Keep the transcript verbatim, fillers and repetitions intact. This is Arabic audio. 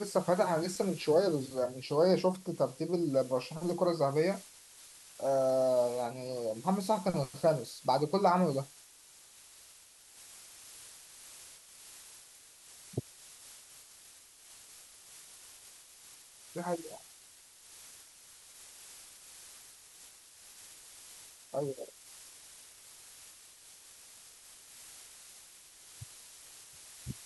لسه فاتح انا لسه من شويه بز- من شويه شفت ترتيب المرشحين للكره الذهبيه. آه يعني محمد صلاح كان الخامس بعد كل اللي عمله ده. دي حقيقة. ايوه.